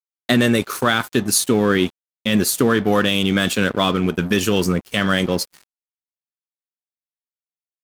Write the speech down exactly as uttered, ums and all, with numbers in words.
and then they crafted the story and the storyboarding, and you mentioned it, Robin, with the visuals and the camera angles.